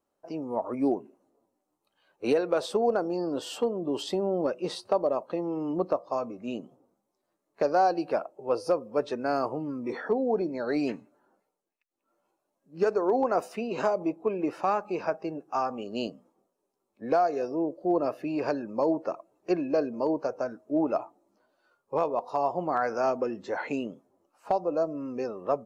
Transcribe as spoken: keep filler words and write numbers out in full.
وعيون يلبسون من سندس واستبرق متقابلين كذلك وزوجناهم بحور عين يدعون فيها بكل فاكهة آمنين لا يذوقون فيها الموت إلا الموتة الأولى ووقاهم عذاب الجحيم فضلا من رب